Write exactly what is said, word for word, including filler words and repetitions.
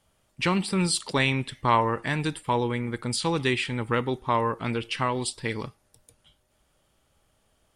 Johnston's claim to power ended following the consolidation of rebel power under Charles Taylor.